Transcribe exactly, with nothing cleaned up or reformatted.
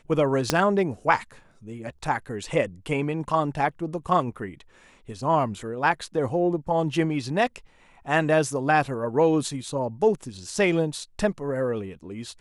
With a resounding whack, the attacker's head came in contact with the concrete. His arms relaxed their hold upon Jimmy's neck, and as the latter arose he saw both his assailants, temporarily at least,